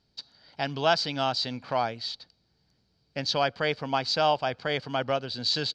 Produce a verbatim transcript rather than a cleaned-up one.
and blessing us in Christ. And so I pray for myself, I pray for my brothers and sisters,